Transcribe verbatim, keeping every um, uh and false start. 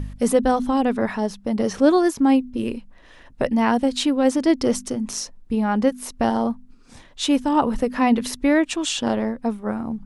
Isabel thought of her husband as little as might be, but now that she was at a distance, beyond its spell, she thought with a kind of spiritual shudder of Rome,